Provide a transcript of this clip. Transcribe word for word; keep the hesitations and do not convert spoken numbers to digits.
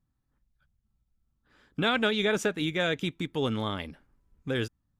No, no, you gotta set that. You gotta keep people in line. There's